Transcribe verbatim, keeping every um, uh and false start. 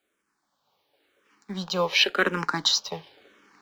видео в шикарном качестве